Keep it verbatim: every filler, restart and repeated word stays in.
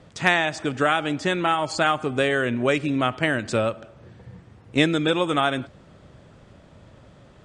task of driving ten miles south of there and waking my parents up in the middle of the night and